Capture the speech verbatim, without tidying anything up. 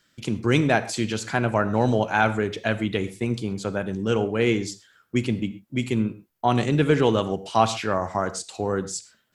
we can bring that to just kind of our normal, average, everyday thinking, so that in little ways we can be, we can on an individual level posture our hearts towards